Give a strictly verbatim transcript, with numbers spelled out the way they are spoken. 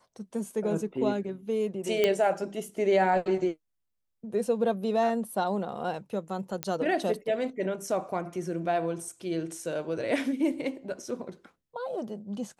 tutte queste cose qua che Oddio. vedi Sì, di, esatto, tutti sti reality. di sopravvivenza, uno è più avvantaggiato, Però certo. effettivamente non so quanti survival skills potrei avere da solo. Ma io di, di